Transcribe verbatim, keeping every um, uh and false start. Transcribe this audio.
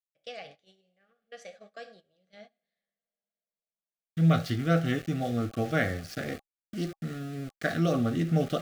cái này kia nó nó sẽ không có nhiều như thế. Nhưng mà chính ra thế thì mọi người có vẻ sẽ ít cãi lộn và ít mâu thuẫn